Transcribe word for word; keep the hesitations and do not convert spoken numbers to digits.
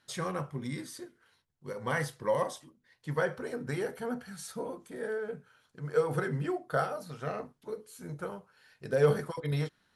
aciona a polícia é, mais próximo, que vai prender aquela pessoa que é. Eu falei, mil casos já, putz, então. E daí eu recognizo.